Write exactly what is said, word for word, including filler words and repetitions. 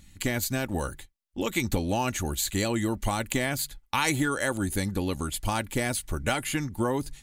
Podcast Network. Looking to launch or scale your podcast? I Hear Everything delivers podcast production, growth,